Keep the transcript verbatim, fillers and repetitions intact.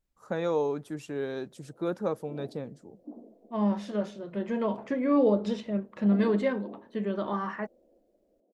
很有就是就是哥特风的建筑。哦，是的，是的，对，就那种，就因为我之前可能没有见过吧，就觉得哇，还